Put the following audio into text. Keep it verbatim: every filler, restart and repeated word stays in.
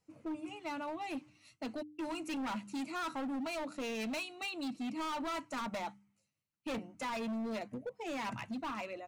คุยให้แล้วนะเว้ยแต่กูไม่รู้จริงๆว่ะทีท่าเขาดูไม่โอเคไม่ไม่มีทีท่าว่าจะแบบเห็นใจมึงเลยกูก็พยายามอธิบายไปแล้ว